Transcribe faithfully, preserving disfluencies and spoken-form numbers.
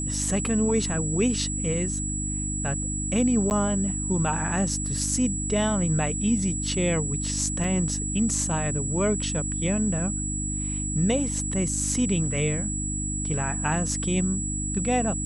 The second wish I wish is that anyone whom I ask to sit down in my easy chair which stands inside the workshop yonder may stay sitting there till I ask him to get up.